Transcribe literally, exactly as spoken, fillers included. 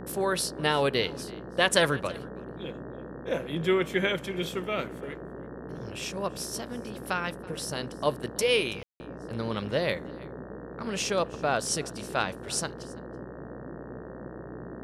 force nowadays. That's everybody. Yeah, yeah. You do what you have to to survive, right? I want to show up seventy-five percent of the days, and then when I'm there, I'm going to show up about sixty-five percent.